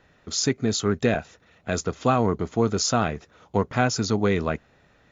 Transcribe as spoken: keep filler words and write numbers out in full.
of sickness or death, as the flower before the scythe, or passes away like